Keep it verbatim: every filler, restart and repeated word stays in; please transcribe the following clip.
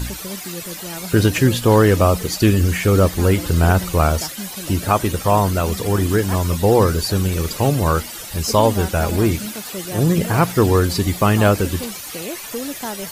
There's a true story about the student who showed up late to math class. He copied the problem that was already written on the board, assuming it was homework, and solved it that week. Only afterwards did he find out that the